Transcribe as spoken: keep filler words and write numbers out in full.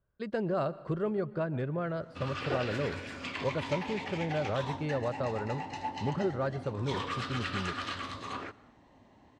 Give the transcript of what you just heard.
ఫలితంగా ఖుర్రం యొక్క నిర్మాణ సంవత్సరాలలో ఒక సంక్లిష్టమైన రాజకీయ వాతావరణం ముఘల్ రాజసభను చుట్టుముట్టింది.